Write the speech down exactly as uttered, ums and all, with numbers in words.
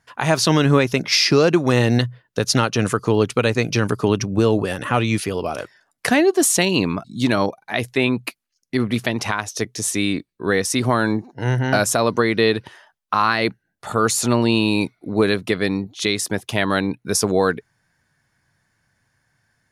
I have someone who I think should win that's not Jennifer Coolidge, but I think Jennifer Coolidge will win. How do you feel about it? Kind of the same. You know, I think it would be fantastic to see Rhea Seehorn mm-hmm. uh, celebrated. I personally would have given J. Smith Cameron this award